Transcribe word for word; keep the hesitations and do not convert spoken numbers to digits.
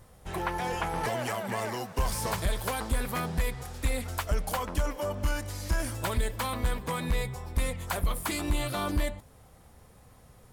Comme y'a mal au Barça. Elle croit qu'elle va becter. Elle croit qu'elle va becter. On est quand même connectés. Elle va finir à m'écouter.